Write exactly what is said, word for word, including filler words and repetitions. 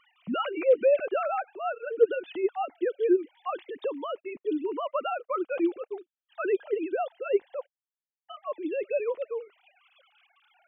नानी બે હજાર આઠમાં રંગદર્શી હાસ્ય ફિલ્મ અષ્ટચમ્માથી ફિલ્મોમાં પદાર્પણ કર્યું હતું અને ઘણી વ્યાવસાયિક અભિનય કર્યો હતો.